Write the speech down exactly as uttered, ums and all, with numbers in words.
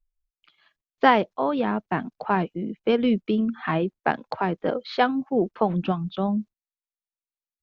在欧亚板块与菲律宾海板块的相互碰撞中